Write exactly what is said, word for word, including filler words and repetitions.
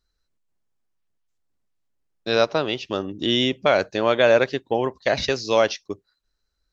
Exatamente, mano. E, pá, tem uma galera que compra porque acha exótico.